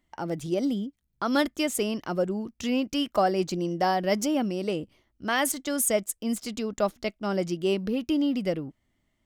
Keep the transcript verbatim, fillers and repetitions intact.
ಅವಧಿಯಲ್ಲಿ ಅಮರ್ತ್ಯ ಸೇನ್ ಅವರು ಟ್ರಿನಿಟಿ ಕಾಲೇಜಿನಿಂದ ರಜೆಯ ಮೇಲೆ ಮ್ಯಾಸಚೂಸೆಟ್ಸ್ ಇನ್‌ಸ್ಟಿಟ್ಯೂಟ್ ಆಫ್ ಟೆಕ್ನಾಲಜಿಗೆ ಭೇಟಿ ನೀಡಿದರು.